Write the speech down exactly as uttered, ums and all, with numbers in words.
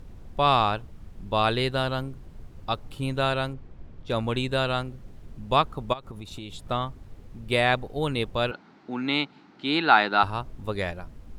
भार, बालें दा रंग, अक्खीं दा रंग, चमड़ी दा रंग, बक्ख-बक्ख विशेशतां, गैब होने पर उ'नें केह् लाए दा हा, बगैरा।